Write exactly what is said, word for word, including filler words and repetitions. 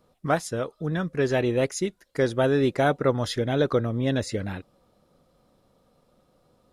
Va ser un empresari d'èxit que es va dedicar a promocionar l'economia nacional.